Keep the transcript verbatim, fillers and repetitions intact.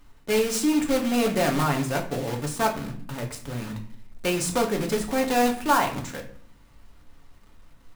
"They seem to have made their minds up all of a sudden," I explained. "They spoke of it as quite a flying trip."